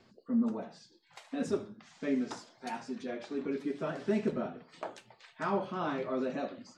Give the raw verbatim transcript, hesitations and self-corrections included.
from the west. And it's a famous passage, actually, but if you th think about it, how high are the heavens?